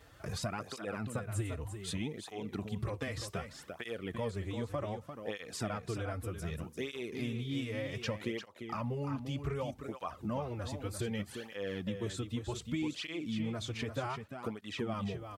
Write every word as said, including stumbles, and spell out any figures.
sarà tolleranza zero, sì, contro chi protesta per le cose che io farò eh, sarà tolleranza zero, e, e lì è ciò che a molti preoccupa, no? Una situazione eh, di questo tipo, specie in una società, come dicevamo,